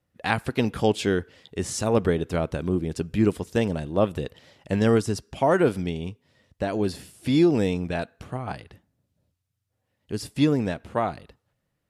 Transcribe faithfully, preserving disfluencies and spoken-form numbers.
African culture is celebrated throughout that movie. It's a beautiful thing, and I loved it. And there was this part of me that was feeling that pride. It was feeling that pride.